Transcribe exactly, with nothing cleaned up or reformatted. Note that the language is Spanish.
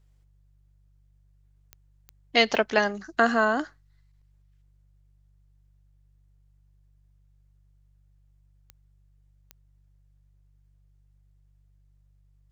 Entraplan, ajá.